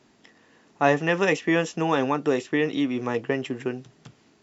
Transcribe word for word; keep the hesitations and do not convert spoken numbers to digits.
I have never experienced snow and want to experience it with my grandchildren